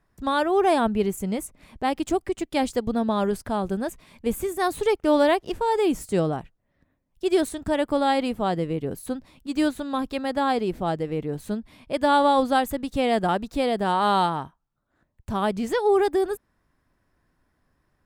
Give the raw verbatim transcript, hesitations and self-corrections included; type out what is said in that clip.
İstismara uğrayan birisiniz, belki çok küçük yaşta buna maruz kaldınız ve sizden sürekli olarak ifade istiyorlar. Gidiyorsun karakola ayrı ifade veriyorsun, gidiyorsun mahkemede ayrı ifade veriyorsun, e dava uzarsa bir kere daha, bir kere daha, aa. Tacize uğradığınız